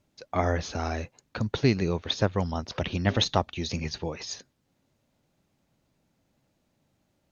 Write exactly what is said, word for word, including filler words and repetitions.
R S I completely over several months, but he never stopped using his voice.